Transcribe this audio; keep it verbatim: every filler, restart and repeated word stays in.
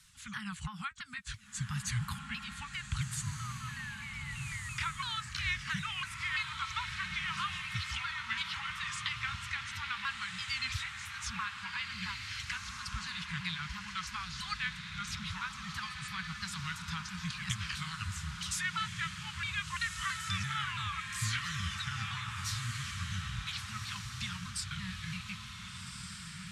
Von einer Frau heute mit Sebastian Krummelin von den Prinzen. Kann losgehen, kann losgehen. Das macht halt wieder auf. Ich freue mich. Heute ist ein ganz, ganz toller Mann, weil ich den letztens mal vor einem Jahr ganz kurz persönlich kennengelernt habe. Und das war so nett, dass ich mich wahnsinnig darauf gefreut habe, dass er heute tatsächlich hier ist. Sebastian Krummelin von den Prinzen. Ich freue mich auch. Wir haben uns... Äh,